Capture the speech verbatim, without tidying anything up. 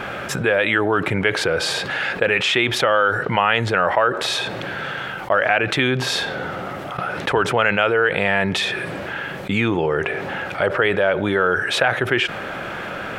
that your word convicts us, that it shapes our minds and our hearts, our attitudes towards one another and you, Lord. I pray that we are sacrificial